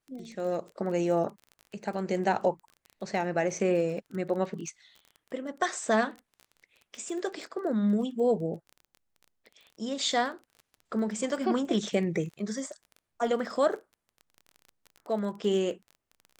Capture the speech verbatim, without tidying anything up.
y Mm. yo como que digo, está contenta, o, o sea, me parece, me pongo feliz. Pero me pasa que siento que es como muy bobo y ella como que siento que es muy inteligente. Entonces, a lo mejor como que